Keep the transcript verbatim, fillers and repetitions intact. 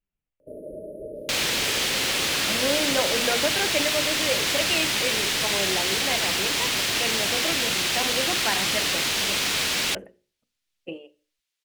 Uy, no, nosotros tenemos ese, creo que es el, como la misma herramienta, pero nosotros necesitamos eso para hacer cosas. O sea, eh,